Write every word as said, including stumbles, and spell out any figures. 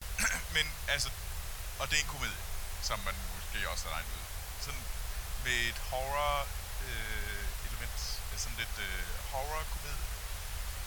Men altså, og det er en komedie, som man måske også har regnet ud. Sådan med et horror øh, element, sådan lidt øh, horror-komedie.